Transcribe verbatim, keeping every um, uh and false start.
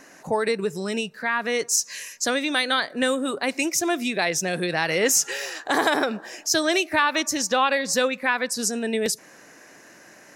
recorded with Lenny Kravitz. Some of you might not know who, I think some of you guys know who that is. Um, so Lenny Kravitz, his daughter Zoe Kravitz was in the newest